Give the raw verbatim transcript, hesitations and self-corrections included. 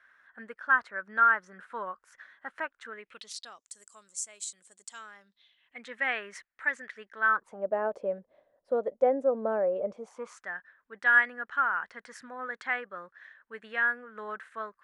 and the clatter of knives and forks effectually put a stop to the conversation for the time, and Gervase, presently glancing about him, saw that Denzil Murray and his sister were dining apart at a smaller table with young Lord Fulk